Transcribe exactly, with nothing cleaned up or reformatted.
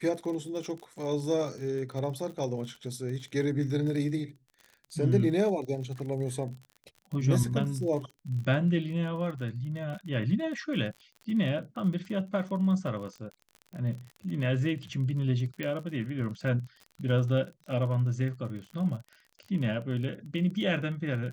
fiyat konusunda çok fazla, eee, karamsar kaldım açıkçası. Hiç geri bildirimleri iyi değil. Sende Hımm. Linea vardı yanlış hatırlamıyorsam. Ne Hocam ben sıkıntısı var? bende Linea var da Linea ya Linea şöyle, Linea tam bir fiyat performans arabası. Hani Linea zevk için binilecek bir araba değil. Biliyorum sen biraz da arabanda zevk arıyorsun ama Linea böyle beni bir yerden bir yere